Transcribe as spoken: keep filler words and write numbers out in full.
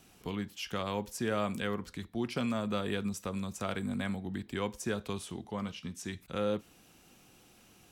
politička opcija europskih pučana da jednostavno carine ne mogu biti opcija, to su u konačnici e,